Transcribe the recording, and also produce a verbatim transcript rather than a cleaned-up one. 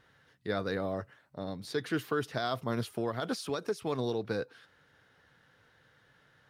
Yeah, they are. Um, Sixers first half, minus four. Had to sweat this one a little bit.